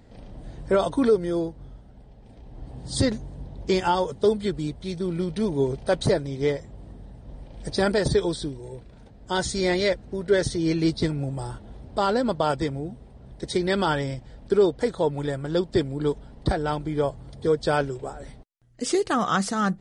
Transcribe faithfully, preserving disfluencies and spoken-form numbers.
အဲ့တော့အခုလိုမျိုးစစ်အင်အားကိုအသုံးပြုပြီးပြည်သူလူထုကိုတပ်ဖြတ်နေတဲ့အကြမ်းဖက်စစ်အုပ်စုကိုအာဆီယံရဲ့ပူးတွဲစစ်ရေးလေ့ကျင့်မှုမှာပါလဲမပါသင့်ဘူးတစ်ချိန်တည်းမှာရင်သူတို့ဖိတ်ခေါ်မှုလည်းမလုပ်သင့်ဘူးလို့ထပ်လောင်းပြီးတော့ပြောကြားလိုပါတယ်အရှေ့တောင်အာရှ